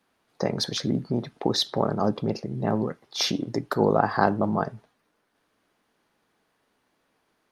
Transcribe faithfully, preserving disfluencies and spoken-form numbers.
Things which lead me to postpone and ultimately never achieve the goal I had in my mind.